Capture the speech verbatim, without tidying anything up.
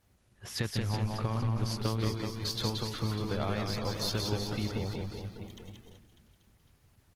Set in Hong Kong, the story is told through the eyes of several people.